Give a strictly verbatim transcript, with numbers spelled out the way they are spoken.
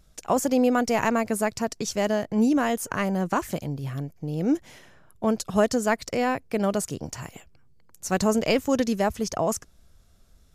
Außerdem jemand, der einmal gesagt hat, ich werde niemals eine Waffe in die Hand nehmen. Und heute sagt er genau das Gegenteil. zweitausendelf wurde die Wehrpflicht aus